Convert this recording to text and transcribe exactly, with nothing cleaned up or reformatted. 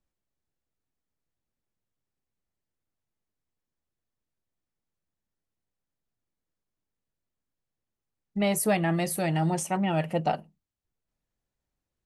Me suena, me suena. Muéstrame a ver qué tal.